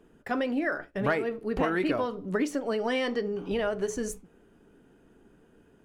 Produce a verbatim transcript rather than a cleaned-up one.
coming here. I mean, right. we've, we've had Rico. people recently land, and, you know, this is